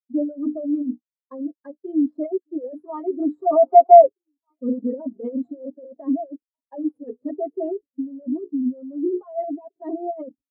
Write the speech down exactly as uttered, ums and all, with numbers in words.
गेलो होतो मी आणि अतिशय किळसवाणे दृश्य होतं ते. रुग्ण बेड शेअर करत आहेत आणि स्वच्छतेचे मूलभूत नियमही पाळले जात नाहीयेत.